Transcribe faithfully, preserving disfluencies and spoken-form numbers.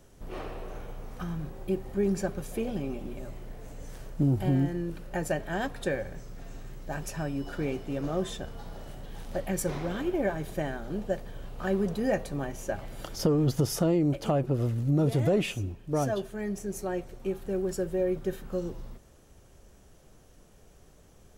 um, it brings up a feeling in you. Mm-hmm. And as an actor, that's how you create the emotion. But as a writer, I found that I would do that to myself. So it was the same type it, of motivation, yes. Right? So, for instance, like if there was a very difficult